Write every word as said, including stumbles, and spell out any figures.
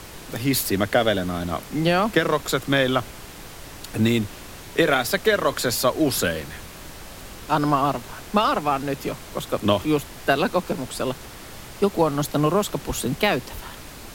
hissiä. Mä kävelen aina Joo. kerrokset meillä. Niin eräässä kerroksessa usein. Anna mä arvaan. Mä arvaan nyt jo, koska no. just tällä kokemuksella joku on nostanut roskapussin käytävään.